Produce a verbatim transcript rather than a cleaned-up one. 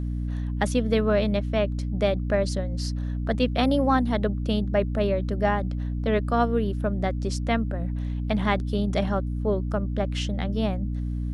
as if they were in effect dead persons. But if anyone had obtained by prayer to God the recovery from that distemper, and had gained a healthful complexion again,